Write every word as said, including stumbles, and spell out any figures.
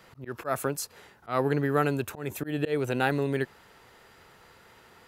your preference. Uh, we're going to be running the twenty-three today with a nine millimeter